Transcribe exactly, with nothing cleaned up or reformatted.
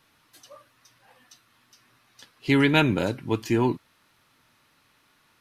He remembered what the old